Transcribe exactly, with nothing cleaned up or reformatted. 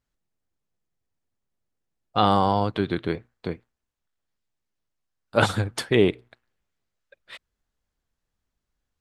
哦，对对对对，呃，对，